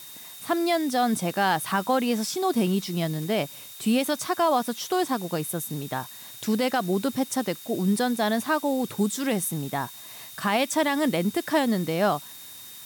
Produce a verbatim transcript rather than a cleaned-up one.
삼 년 전 제가 사거리에서 신호대기 중이었는데 뒤에서 차가 와서 추돌 사고가 있었습니다. 두 대가 모두 폐차됐고 운전자는 사고 후 도주를 했습니다. 가해 차량은 렌트카였는데요.